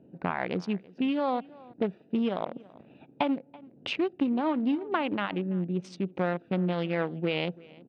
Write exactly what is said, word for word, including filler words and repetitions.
guard, as you feel the feels. And truth be known, you might not even be super familiar with